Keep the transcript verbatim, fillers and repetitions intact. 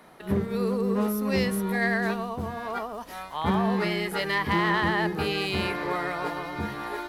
Swiss girl, always in a happy world.